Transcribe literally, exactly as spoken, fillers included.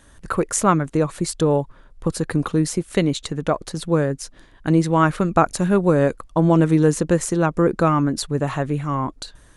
The quick slam of the office door put a conclusive finish to the doctor's words, and his wife went back to her work on one of Elizabeth's elaborate garments with a heavy heart.